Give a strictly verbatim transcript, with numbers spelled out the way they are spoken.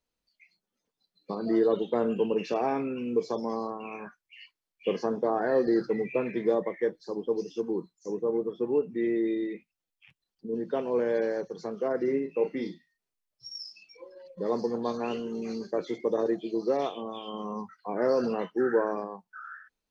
Nah, dilakukan pemeriksaan bersama tersangka A L ditemukan tiga paket sabu-sabu tersebut. Sabu-sabu tersebut disembunyikan oleh tersangka di topi. Dalam pengembangan kasus pada hari itu juga, uh, A L mengaku bahwa